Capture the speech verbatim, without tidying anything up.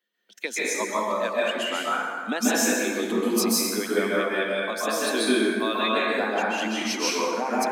Kezdjük abban, hogy Erkos István messze tudott című könyvben, a szerző a legendás muzsikusról